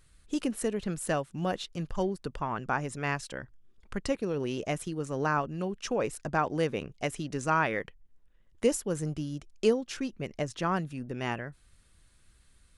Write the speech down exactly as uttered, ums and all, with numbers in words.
He considered himself much imposed upon by his master, particularly as he was allowed no choice about living as he desired. This was indeed ill treatment as John viewed the matter.